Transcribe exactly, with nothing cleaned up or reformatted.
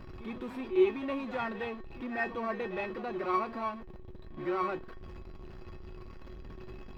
ਕੀ ਤੁਸੀਂ ਇਹ ਵੀ ਨਹੀਂ ਜਾਣਦੇ ਕਿ ਮੈਂ ਤੁਹਾਡੇ ਬੈਂਕ ਦਾ ਗ੍ਰਾਹਕ ਹਾਂ? ਗ੍ਰਾਹਕ